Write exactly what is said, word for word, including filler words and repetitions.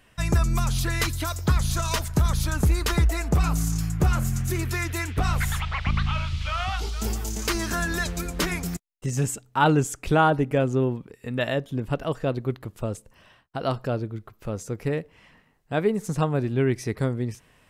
Eine Masche, ich hab Asche auf Tasche. Sie will den Bass, Bass, sie will den Bass. Ihre Lippen pink. Dieses alles klar, Digga, so in der Adlib hat auch gerade gut gepasst. Hat auch gerade gut gepasst, okay? Ja, wenigstens haben wir die Lyrics hier, können wir wenigstens...